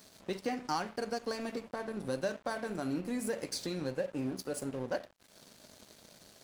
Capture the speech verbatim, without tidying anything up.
which can alter the climatic patterns, weather patterns, and increase the extreme weather events present over that